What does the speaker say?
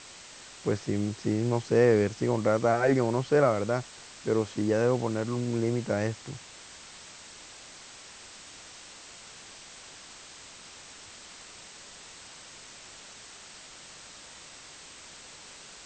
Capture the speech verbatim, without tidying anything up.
Pues sí, sí, no sé, ver si contrata a alguien o no sé, la verdad. Pero sí ya debo ponerle un límite a esto.